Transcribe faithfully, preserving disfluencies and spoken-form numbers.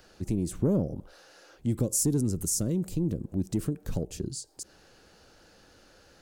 Within his realm, you've got citizens of the same kingdom with different cultures.